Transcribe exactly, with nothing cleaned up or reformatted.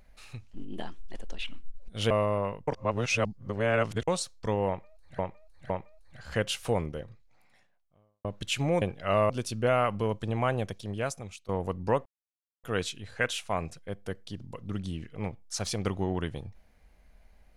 Да, это точно. Вы же говорили вопрос про хедж-фонды. Почему для тебя было понимание таким ясным, что вот брокеридж и хедж-фонд — это какие-то другие, ну, совсем другой уровень?